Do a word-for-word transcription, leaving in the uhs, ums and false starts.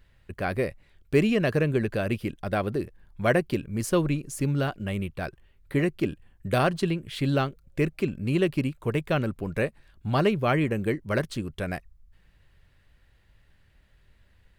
இதற்காக பெரிய நகரங்களுக்கு அருகில் அதாவது வடக்கில் மிசௌரி, சிம்லா, நைனிடால், கிழக்கில் டார்ஜிலிங், ஷில்லாங், தெற்கில் நீலகிரி, கொடைக்கானல் போன்ற மலை வாழிடங்கள் வளர்ச்சியுற்றன.